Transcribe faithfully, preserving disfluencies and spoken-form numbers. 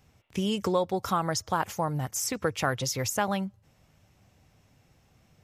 the global commerce platform that supercharges your selling